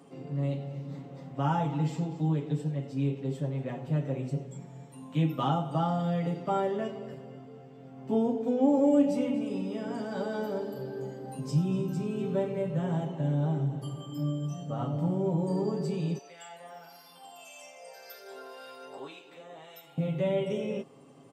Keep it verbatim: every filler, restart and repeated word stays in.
ને બા એટલે શું, કુ એટલે શું ને જી એટલે શું એની વ્યાખ્યા કરી છે કે બા બાળ પાલક પુ પૂજનિયા જી જીવન દાતા બાપુજી પ્યારા. કોઈ કહે ડેડી